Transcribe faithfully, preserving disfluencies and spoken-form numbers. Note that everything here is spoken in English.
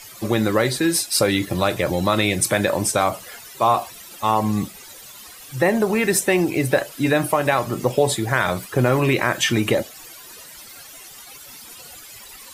win the races, so you can like get more money and spend it on stuff. But um, then the weirdest thing is that you then find out that the horse you have can only actually get